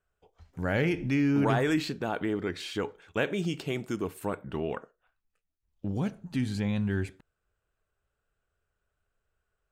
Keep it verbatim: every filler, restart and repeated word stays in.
Right, dude? Riley should not be able to show... Let me he came through the front door. What do Xander's